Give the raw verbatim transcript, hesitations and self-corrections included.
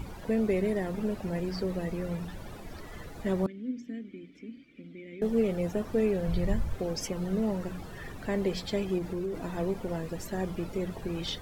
kwembeerera ngume kumala izooba lyonna. Na bw'onywa omusabbiiti embeera y'obwire neeza kweyongyera kwosya munonga kandi ekikya haiguru aha lw'okubanza sabbiiti erikwijja.